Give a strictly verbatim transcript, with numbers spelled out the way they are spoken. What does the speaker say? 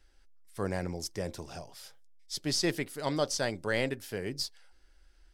for an animal's dental health. Specific, I'm not saying branded foods.